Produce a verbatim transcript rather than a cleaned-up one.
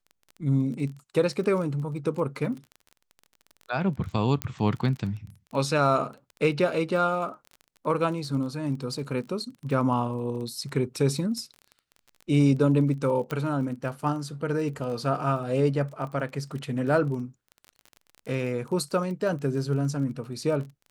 Mm, ¿y quieres que te comente un poquito por qué? Claro, por favor, por favor, cuéntame. O sea, ella, ella organizó unos eventos secretos llamados Secret Sessions y donde invitó personalmente a fans súper dedicados a, a ella a- para que escuchen el álbum, eh, justamente antes de su lanzamiento oficial.